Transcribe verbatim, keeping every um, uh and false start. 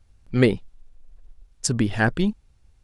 Me. To be happy?